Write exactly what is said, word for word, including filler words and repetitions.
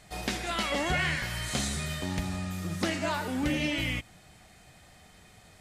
They got rats, they got weed.